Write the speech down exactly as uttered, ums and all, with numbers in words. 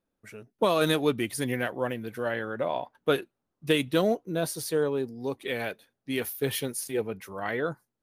Well, and it would be because then you're not running the dryer at all. But they don't necessarily look at the efficiency of a dryer.